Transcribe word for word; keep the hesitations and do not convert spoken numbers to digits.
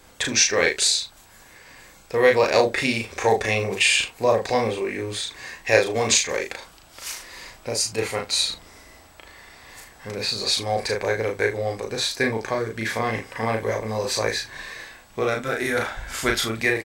two stripes. The regular L P propane, which a lot of plumbers will use, has one stripe. That's the difference. And this is a small tip. I got a big one, but this thing will probably be fine. I'm gonna grab another size, but I bet you Fritz would get it.